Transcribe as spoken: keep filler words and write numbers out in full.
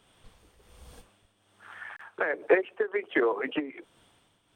Ναι, έχετε δίκιο.